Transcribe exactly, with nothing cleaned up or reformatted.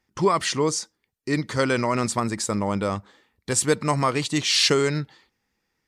Tourabschluss in Köln, neunundzwanzigster neunter Das wird nochmal richtig schön.